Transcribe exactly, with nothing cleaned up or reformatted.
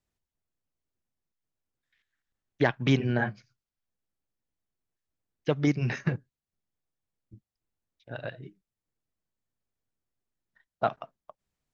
อยากบินนะจะบินใช่แต่